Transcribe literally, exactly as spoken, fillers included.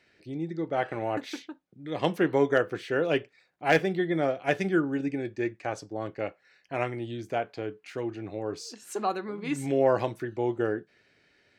You need to go back and watch Humphrey Bogart for sure. Like, I think you're gonna, I think you're really gonna dig Casablanca, and I'm gonna use that to Trojan horse some other movies. More Humphrey Bogart.